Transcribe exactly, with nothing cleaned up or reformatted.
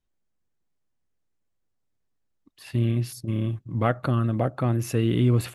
Sim, sim. Bacana, bacana. Isso aí. E você